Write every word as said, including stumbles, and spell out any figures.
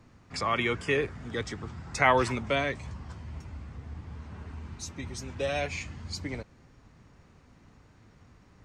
Audio kit. You got your towers in the back, speakers in the dash. Speaking of